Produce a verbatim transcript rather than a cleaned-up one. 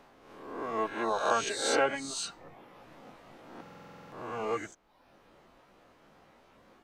Project settings.